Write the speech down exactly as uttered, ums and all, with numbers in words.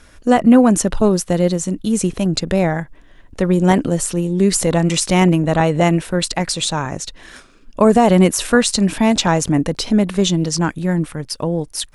Let no one suppose that it is an easy thing to bear, the relentlessly lucid understanding that I then first exercised, or that in its first enfranchisement the timid vision does not yearn for its old